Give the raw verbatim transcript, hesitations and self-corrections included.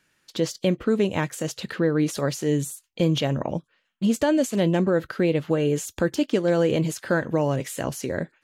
just improving access to career resources in general. He's done this in a number of creative ways, particularly in his current role at Excelsior.